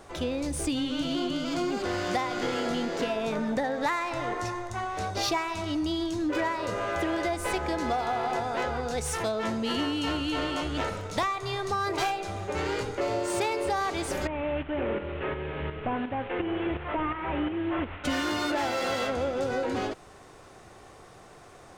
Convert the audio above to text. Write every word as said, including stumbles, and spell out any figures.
Can see that gleaming candlelight shining bright through the sycamores for me. That new moon head sends out its fragrance from the fields I used to roam.